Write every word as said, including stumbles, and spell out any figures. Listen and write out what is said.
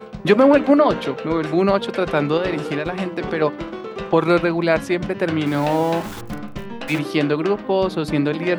Yo me vuelvo un ocho, me vuelvo un ocho tratando de dirigir a la gente, pero por lo regular siempre termino dirigiendo grupos o siendo el líder